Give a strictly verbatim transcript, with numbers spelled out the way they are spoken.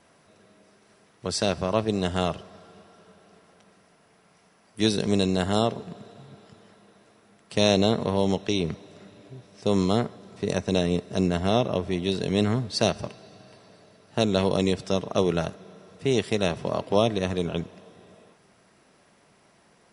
وسافر في النهار، جزء من النهار كان وهو مقيم، ثم في أثناء النهار أو في جزء منه سافر، هل له أن يفطر أو لا؟ فيه خلاف وأقوال لأهل العلم.